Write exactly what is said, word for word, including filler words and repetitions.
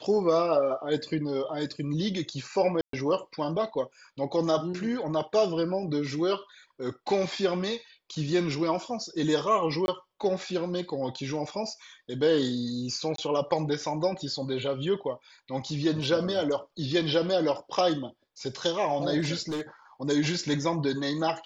trouve à, à être une, à être une ligue qui forme les joueurs, point bas, quoi. Donc on n'a Mm. plus, on n'a pas vraiment de joueurs euh, confirmés qui viennent jouer en France. Et les rares joueurs confirmés qu'on- qui jouent en France, eh ben, ils sont sur la pente descendante, ils sont déjà vieux, quoi. Donc ils viennent C'est ça, jamais ouais. à leur, ils viennent jamais à leur prime. C'est très rare. On a Ouais, eu c'est- juste les, on a eu juste l'exemple de Neymar